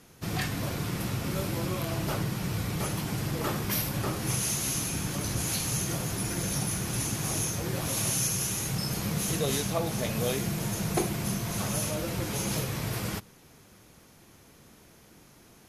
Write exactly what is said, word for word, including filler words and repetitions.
呢度要偷平佢。